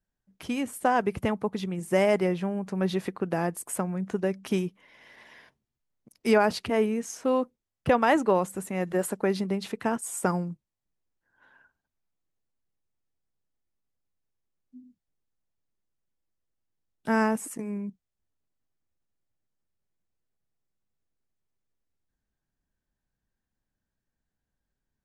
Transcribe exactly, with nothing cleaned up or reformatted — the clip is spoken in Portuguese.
que sabe, que tem um pouco de miséria junto, umas dificuldades que são muito daqui. E eu acho que é isso que eu mais gosto, assim, é dessa coisa de identificação. Ah, sim.